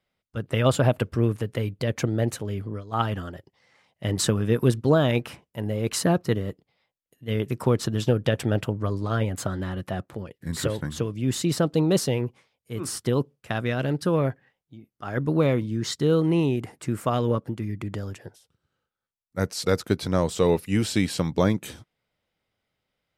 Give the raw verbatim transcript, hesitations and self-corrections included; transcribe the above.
but they also have to prove that they detrimentally relied on it. And so if it was blank and they accepted it, they, the court said there's no detrimental reliance on that at that point. So, so if you see something missing, it's hmm. still caveat emptor, you, buyer beware, you still need to follow up and do your due diligence. That's that's good to know. So if you see some blank